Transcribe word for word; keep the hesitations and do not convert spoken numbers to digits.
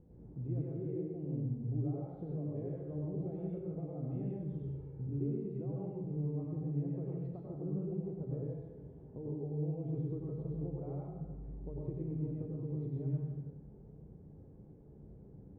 dia a dia com buracos sendo abertos, alguns ainda com vazamentos, lentidão no atendimento. A gente está cobrando muito essa Sabesp, o, o novo gestor está sendo cobrado, pode ser que não tenha tanto conhecimento